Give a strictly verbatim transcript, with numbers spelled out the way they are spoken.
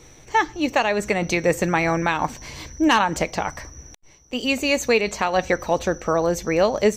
Huh, you thought I was going to do this in my own mouth. Not on TikTok. The easiest way to tell if your cultured pearl is real is